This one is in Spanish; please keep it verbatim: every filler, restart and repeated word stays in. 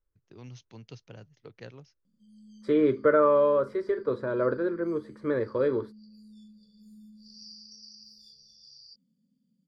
unos puntos para desbloquearlos. Sí, pero sí es cierto, o sea, la verdad el Rainbow Six me dejó de gustar.